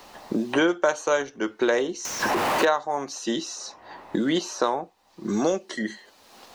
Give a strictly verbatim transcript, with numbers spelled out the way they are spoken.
deux passage de Place, quarante-six, huit cents, Montcuq